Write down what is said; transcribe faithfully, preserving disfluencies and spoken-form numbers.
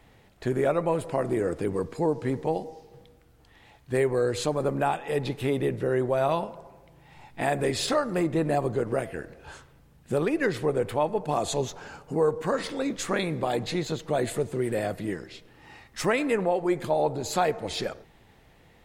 to the uttermost part of the earth. They were poor people. They were, some of them, not educated very well. And they certainly didn't have a good record. The leaders were the twelve apostles who were personally trained by Jesus Christ for three and a half years. Trained in what we call discipleship.